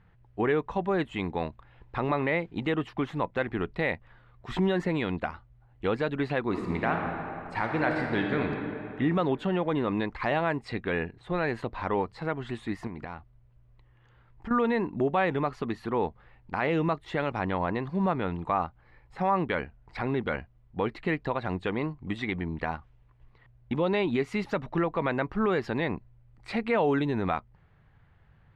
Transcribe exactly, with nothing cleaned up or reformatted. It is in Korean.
올해의 커버의 주인공 박막래의 이대로 죽을 순 없다를 비롯해 구십 년생이 온다, 여자 둘이 살고 있습니다, 작은 아씨들 등 일만 오천여 권이 넘는 다양한 책을 손안에서 바로 찾아보실 수 있습니다. 플로는 모바일 음악 서비스로 나의 음악 취향을 반영하는 홈화면과 상황별, 장르별, 멀티 캐릭터가 장점인 뮤직 앱입니다. 이번에 예스 이십사 북클럽과 만난 플로에서는 책에 어울리는 음악,